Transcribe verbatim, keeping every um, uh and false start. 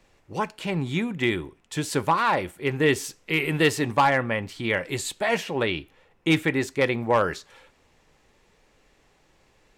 what can you do to survive in this in this environment here, especially if it is getting worse?